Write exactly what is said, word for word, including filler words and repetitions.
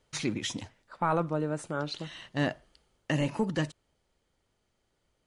Šli Višnja. Hvala, bolje vas našla. E, rekoh da